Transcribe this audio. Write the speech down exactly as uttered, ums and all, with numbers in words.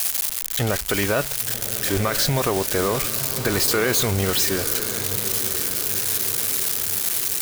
En la actualidad, el máximo reboteador de la historia de su universidad.